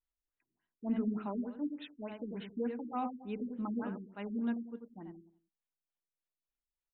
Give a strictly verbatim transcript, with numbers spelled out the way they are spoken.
Wenn du im Haus bist, steigt der Geschirrverbrauch jedes Mal um zweihundert Prozent.